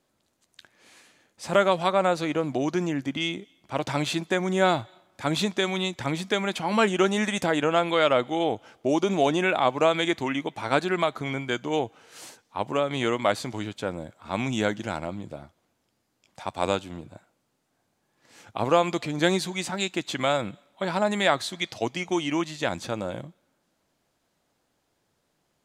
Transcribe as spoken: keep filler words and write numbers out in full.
사라가 화가 나서 이런 모든 일들이 바로 당신 때문이야, 당신 때문이 당신 때문에 정말 이런 일들이 다 일어난 거야 라고 모든 원인을 아브라함에게 돌리고 바가지를 막 긁는데도 아브라함이 여러분 말씀 보셨잖아요. 아무 이야기를 안 합니다. 다 받아줍니다. 아브라함도 굉장히 속이 상했겠지만 하나님의 약속이 더디고 이루어지지 않잖아요.